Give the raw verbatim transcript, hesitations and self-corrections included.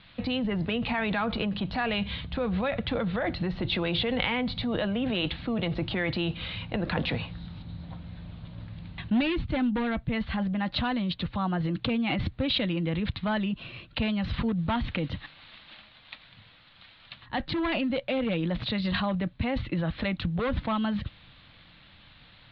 is being carried out in Kitale to avert, to avert this situation and to alleviate food insecurity in the country. Maize stem borer pest has been a challenge to farmers in Kenya, especially in the Rift Valley, Kenya's food basket. A tour in the area illustrated how the pest is a threat to both farmers